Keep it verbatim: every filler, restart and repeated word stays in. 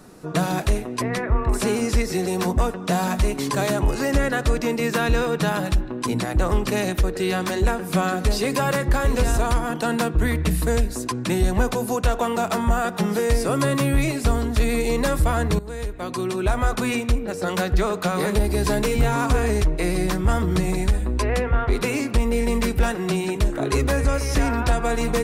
Si silimu ota kaya muzine na kutindiza loda. And I don't care for the I'm in love again. She got a kind of salt on the pretty face. Niyemwe kuvuta kwanga amakumbe. So many reasons in a funny way. Pagulula magwini na sanga joka we. Yenegeza niyawe eh mami. Believe me nilindi planina. Kalibe zo sinta balibe